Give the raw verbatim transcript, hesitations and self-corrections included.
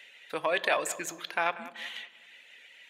für heute ausgesucht haben.